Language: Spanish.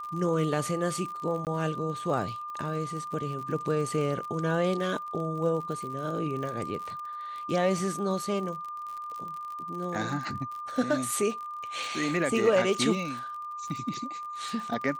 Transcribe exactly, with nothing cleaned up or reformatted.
no enlacen así como algo suave. A veces, por ejemplo, puede ser una avena, un huevo cocinado y una galleta. Y a veces no ceno, no, Ajá, sí. sí, Sí, mira sigo que derecho. aquí, acá en